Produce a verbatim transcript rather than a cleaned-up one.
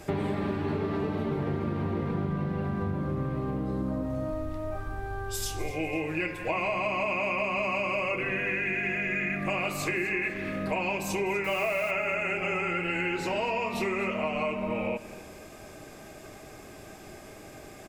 Souviens-toi du passé, quand sous l'aile des anges à bord.